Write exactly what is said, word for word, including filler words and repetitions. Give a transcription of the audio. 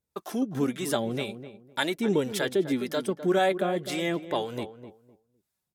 खूब भुरगीं जावुंदी आनी तीं मनशाच्या जिविताचो पुराय काळ जियेवंक पावुंदी.